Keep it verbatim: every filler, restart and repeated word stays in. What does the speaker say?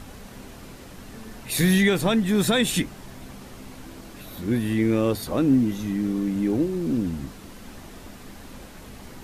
羊がさんじゅうさんひき、羊がさんじゅうよん。